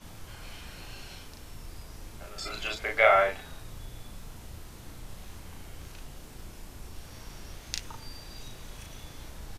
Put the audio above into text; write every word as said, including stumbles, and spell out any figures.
And this is just a guide.